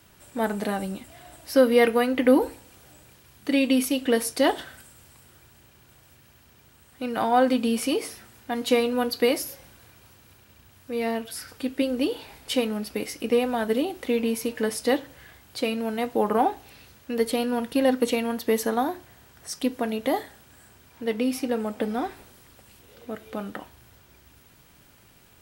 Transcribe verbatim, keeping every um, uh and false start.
மறந்துடாதீங்க. So we are going to do three D C cluster in all the D Cs and chain one space. We are skipping the chain one space. இதே மாதிரி three D C cluster chain one போடுறோம். இந்த chain one கீழ இருக்க chain one space எல்லாம் skip பண்ணிட்டு இந்த D C ல மட்டும் தான் work பண்றோம்.